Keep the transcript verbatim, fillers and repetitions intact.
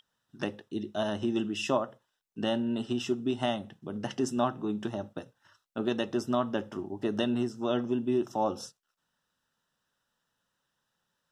that it, uh, he will be shot, then he should be hanged. But that is not going to happen. Okay, that is not the true. Okay, then his word will be false.